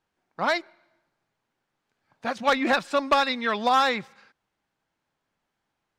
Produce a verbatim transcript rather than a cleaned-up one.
Right? That's why you have somebody in your life